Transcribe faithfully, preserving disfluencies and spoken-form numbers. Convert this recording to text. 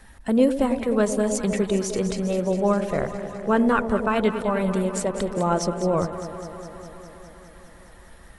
A new factor was thus introduced into naval warfare, one not provided for in the accepted laws of war.